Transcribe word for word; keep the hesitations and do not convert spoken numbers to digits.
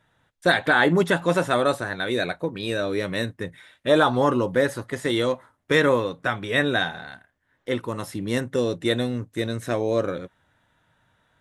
O sea, claro, hay muchas cosas sabrosas en la vida, la comida, obviamente, el amor, los besos, qué sé yo, pero también la, el conocimiento tiene un, tiene un sabor.